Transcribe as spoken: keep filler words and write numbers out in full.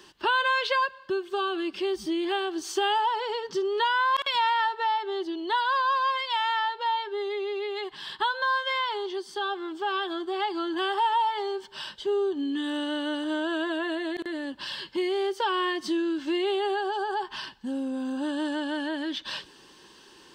Punish up before we kiss the other side. Tonight, yeah, baby, tonight, yeah, baby. I'm on the edge of something final, they go live tonight. It's hard to feel the rush.